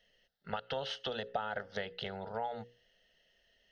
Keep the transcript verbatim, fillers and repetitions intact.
Ma tosto le parve che un rombo